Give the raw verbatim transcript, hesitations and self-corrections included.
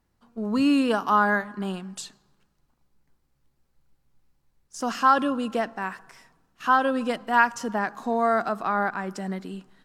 We are named. So how do we get back? How do we get back to that core of our identity?